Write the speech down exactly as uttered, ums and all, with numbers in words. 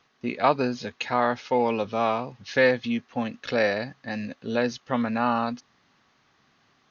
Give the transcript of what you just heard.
The others are Carrefour Laval, Fairview Pointe Claire, and Les Promenades.